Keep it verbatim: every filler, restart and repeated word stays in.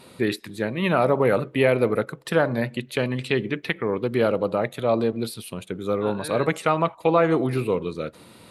değiştireceğini yine arabayı alıp bir yerde bırakıp trenle gideceğin ülkeye gidip tekrar orada bir araba daha kiralayabilirsin sonuçta bir zarar Ha, olmaz. Araba evet. kiralamak kolay ve ucuz orada zaten.